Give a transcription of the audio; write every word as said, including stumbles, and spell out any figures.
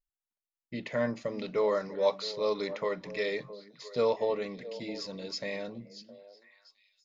He turned from the door and walked slowly toward the gate, still holding the keys in his hands.